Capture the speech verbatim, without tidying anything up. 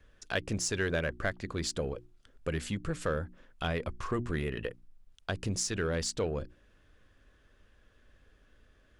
I consider that I practically stole it, but if you prefer, I appropriated it. I consider I stole it.